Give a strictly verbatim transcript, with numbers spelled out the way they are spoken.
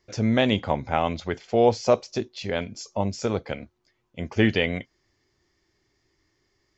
to many compounds with four substituents on silicon, including